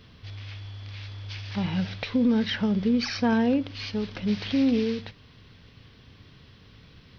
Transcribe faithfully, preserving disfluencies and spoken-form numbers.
I have too much on this side, so continue.